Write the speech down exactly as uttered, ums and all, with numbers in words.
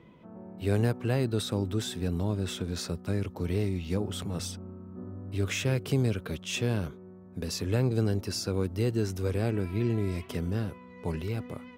Jo neapleido saldus vienovės su visata ir kūrėjų jausmas, jog šią akimirką čia, besilengvinantis savo dėdės dvarelio Vilniuje kieme po liepa,